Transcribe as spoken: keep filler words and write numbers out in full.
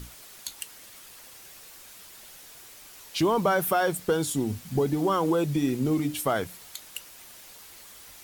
She wan buy five pencil but the one wey dey no reach five.